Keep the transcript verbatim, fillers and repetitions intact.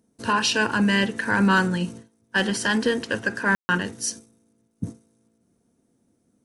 Pasha Ahmed Karamanli, a descendant of the Karamanids.